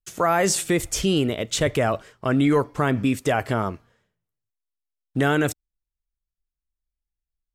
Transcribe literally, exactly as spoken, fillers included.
fries fifteen at checkout on new york prime beef dot com. None of